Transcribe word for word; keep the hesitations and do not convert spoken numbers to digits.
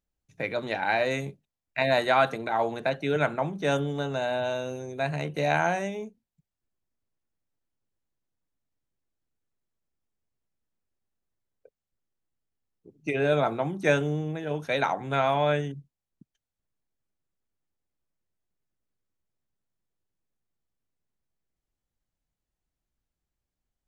Thì công nhận, hay là do trận đầu người ta chưa làm nóng chân nên là người ta hay trái. Chưa làm nóng chân, nó vô khởi động thôi.